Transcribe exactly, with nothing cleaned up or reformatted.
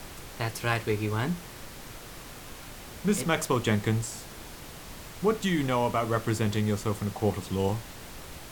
That's right, Wiggy One. Miss it... Maxwell Jenkins, what do you know about representing yourself in a court of law?